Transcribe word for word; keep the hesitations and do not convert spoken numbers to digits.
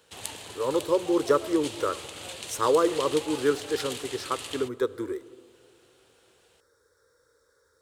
রণথম্বর জাতীয় উদ্যান Sawai Madhopur rail station থেকে সাত কিলোমিটার দূরে।